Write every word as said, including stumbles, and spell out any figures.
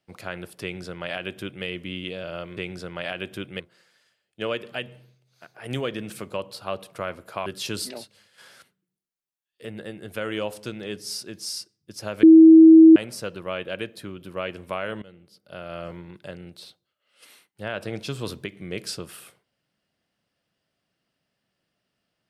kind of things and my attitude maybe um, things and my attitude. Maybe. You know, I, I I knew I didn't forgot how to drive a car. It's just, no. and, and and very often it's it's it's having mindset, the right attitude, the right environment, um, and yeah, I think it just was a big mix of